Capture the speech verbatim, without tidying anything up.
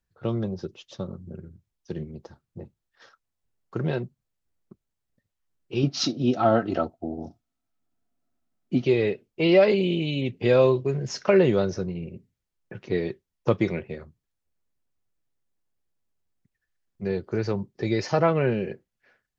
그런 면에서 추천을 드립니다. 네. 그러면 에이치이알이라고 이게 에이아이 배역은 스칼렛 요한슨이 이렇게 더빙을 해요. 네, 그래서 되게 사랑을